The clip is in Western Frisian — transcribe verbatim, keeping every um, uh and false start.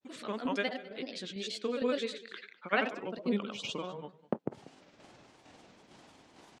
van Antwerpen is een historisch hart op Nederlands.